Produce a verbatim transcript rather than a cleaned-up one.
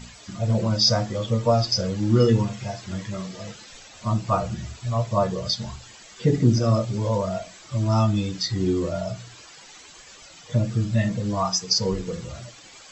I don't want to sack the Elspeth Blast because I really want to cast my drone like on five mana, and I'll probably go a Swamp. Kithkin Zealot will uh, allow me to uh, kind of prevent the loss that Soul Reaper will have.